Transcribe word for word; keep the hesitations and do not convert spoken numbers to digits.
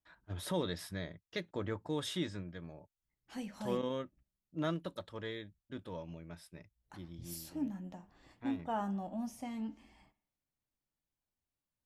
そうですね。結構旅行シーズンでも、はいはい。と、なんとか取れるとは思いますね。あ、ギリギリでも。そうなんだ。なはい。んかあの温泉